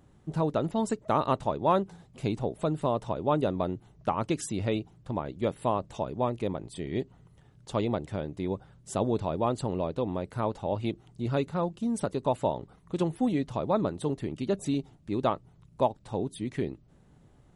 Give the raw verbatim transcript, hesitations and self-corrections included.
透等方式打壓台灣，企圖分化台灣人民，打擊士氣同埋弱化台灣嘅民主。蔡英文強調，守護台灣從來都唔係靠妥協，而係靠堅實嘅國防。佢仲呼籲台灣民眾團結一致，表達國土主權。